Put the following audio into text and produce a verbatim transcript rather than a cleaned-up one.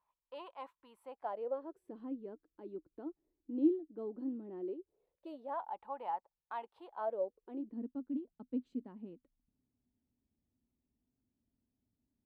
A F पीचे कार्यवाहक सहाय्यक आयुक्त नील गौघन म्हणाले की ह्या आठवड्यात आणखी आरोप आणि धरपकडी अपेक्षित आहेत.